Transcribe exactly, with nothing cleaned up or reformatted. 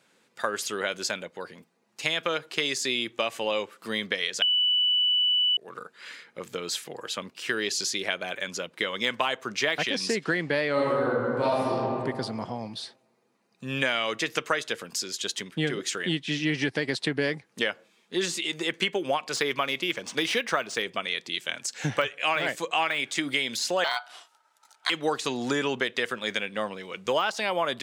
parse through how this ended up working. Tampa, K C, Buffalo, Green Bay is order of those four. So I'm curious to see how that ends up going. And by projections, I can see Green Bay over Buffalo because of Mahomes. No, just the price difference is just too, you, too extreme. You, you, you think it's too big? Yeah. It's just, if people want to save money at defense, they should try to save money at defense. But on right. a on a two-game slate, it works a little bit differently than it normally would. The last thing I want to